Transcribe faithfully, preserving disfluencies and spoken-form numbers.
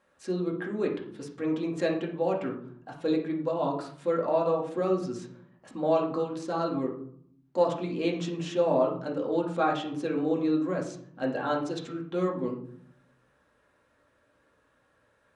silver cruet for sprinkling scented water, a filigree box for otto of roses, a small gold salver, costly ancient shawl, and the old fashioned ceremonial dress, and the ancestral turban.